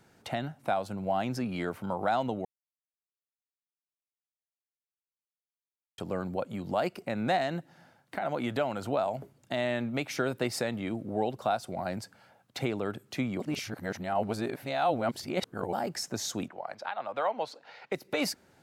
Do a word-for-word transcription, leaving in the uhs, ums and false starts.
ten thousand wines a year from around the world to learn what you like and then kind of what you don't as well, and make sure that they send you world-class wines tailored to you. Now, was it now likes the sweet wines? I don't know. They're almost, it's basically